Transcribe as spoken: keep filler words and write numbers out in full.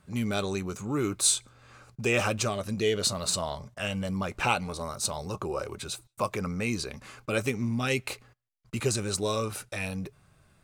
nu metal-y with Roots, they had Jonathan Davis on a song, and then Mike Patton was on that song, Look Away, which is fucking amazing. But I think Mike, because of his love and